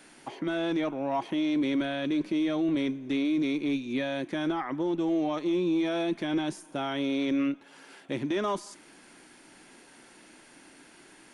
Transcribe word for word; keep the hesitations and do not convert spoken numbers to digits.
الرحمن الرحيم مالك يوم الدين إياك نعبد وإياك نستعين اهدنا الصراط